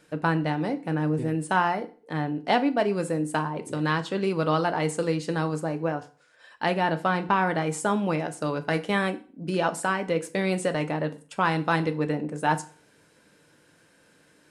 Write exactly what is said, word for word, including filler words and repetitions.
the pandemic and I was yeah. inside and everybody was inside. So naturally with all that isolation, I was like, well, I got to find paradise somewhere. So if I can't be outside to experience it, I got to try and find it within, because that's